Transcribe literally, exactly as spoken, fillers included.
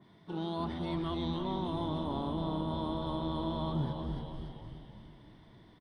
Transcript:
رحم الله